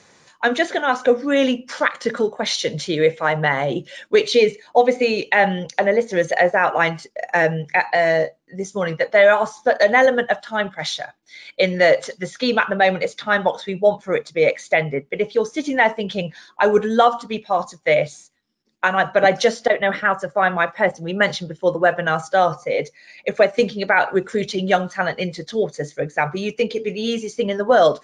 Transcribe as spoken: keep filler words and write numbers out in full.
I'm just going to ask a really practical question to you, if I may, which is obviously, um, and Alyssa has, has outlined um, uh, this morning that there are an element of time pressure in that the scheme at the moment is time box. We want for it to be extended. But if you're sitting there thinking, I would love to be part of this, and I, but I just don't know how to find my person. We mentioned before the webinar started, if we're thinking about recruiting young talent into Tortoise, for example, you'd think it'd be the easiest thing in the world